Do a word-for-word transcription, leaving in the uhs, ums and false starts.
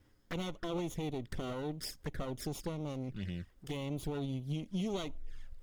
And I've always hated cards, the card system, and mm-hmm. games where you, you, you like